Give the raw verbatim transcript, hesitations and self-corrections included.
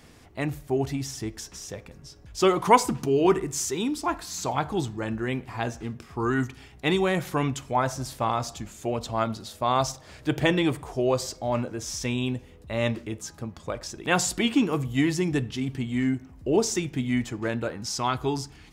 and forty-six seconds. So across the board, it seems like Cycle's rendering has improved anywhere from twice as fast to four times as fast, depending of course on the scene and its complexity. Now, speaking of using the G P U or C P U to render in Cycles,